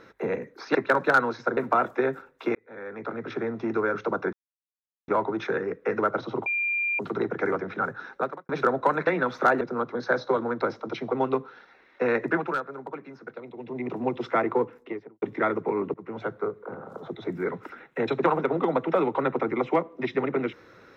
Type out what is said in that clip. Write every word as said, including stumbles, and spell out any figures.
Eh, sì, piano piano si starebbe in parte che eh, nei tornei precedenti dove è riuscito a battere Djokovic e, e dove ha perso solo contro Draper che è arrivato in finale. Dall'altra parte invece abbiamo Conor che è in Australia, è un attimo in sesto, al momento è settantacinque al mondo. Eh, il primo turno era prendere un po' le pinze perché ha vinto contro un Dimitrov molto scarico che si è dovuto ritirare dopo, dopo il primo set eh, sotto sei zero. Eh, ci aspettiamo una partita comunque combattuta dove Conor potrà dire la sua, decidiamo di prenderci